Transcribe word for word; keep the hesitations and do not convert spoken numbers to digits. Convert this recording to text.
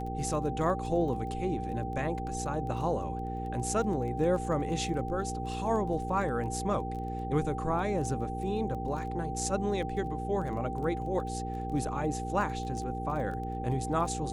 He saw the dark hole of a cave in a bank beside the hollow, and suddenly therefrom issued a burst of horrible fire and smoke, and with a cry as of a fiend, a black knight suddenly appeared before him on a great horse, whose eyes flashed as with fire, and whose nostrils